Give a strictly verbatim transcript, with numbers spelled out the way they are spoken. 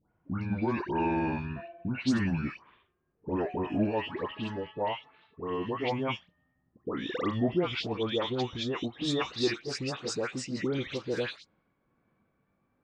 Oui, Google, euh, oui, je peux les ouvrir. Alors, euh, Oracle, absolument pas. Euh, moi, j'en viens. Ouais, euh, mon père, je crois que j'en viens au finir, au finir, qui est le finir, ça fait assez équilibré, mais je préférais.